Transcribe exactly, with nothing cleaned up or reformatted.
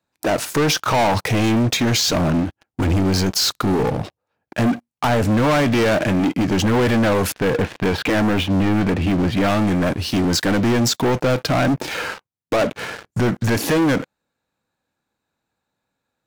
That first call came to your son when he was at school. And I have no idea, and there's no way to know if the if the scammers knew that he was young and that he was going to be in school at that time. But the the thing that